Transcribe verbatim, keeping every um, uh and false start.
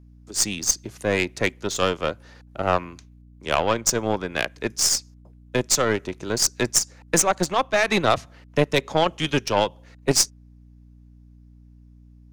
overseas if they take this over. Um, yeah, I won't say more than that. It's it's so ridiculous. It's it's like it's not bad enough that they can't do the job. It's